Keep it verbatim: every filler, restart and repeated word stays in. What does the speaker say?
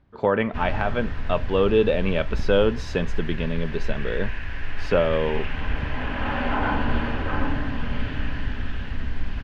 recording, I haven't uploaded any episodes since the beginning of December. So